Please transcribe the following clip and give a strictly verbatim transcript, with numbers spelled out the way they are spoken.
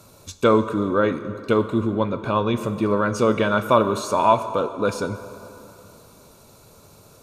It's Doku, right? Doku who won the penalty from Di Lorenzo. Again, I thought it was soft, but listen.